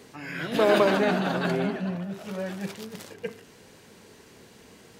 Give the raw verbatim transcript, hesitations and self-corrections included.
Mamanya.